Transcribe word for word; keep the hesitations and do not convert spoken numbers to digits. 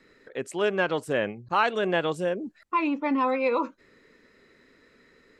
It's Lynn Nettleton. Hi, Lynn Nettleton. Hi, Ephraim. How are you?